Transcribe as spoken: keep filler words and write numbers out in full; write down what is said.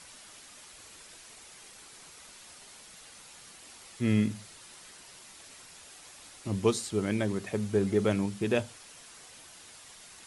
امم بص، بما انك بتحب الجبن وكده،